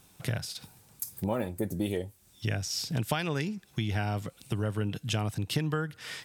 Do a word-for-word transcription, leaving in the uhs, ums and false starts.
Podcast. Good morning. Good to be here. Yes. And finally, we have the Reverend Jonathan Kinberg.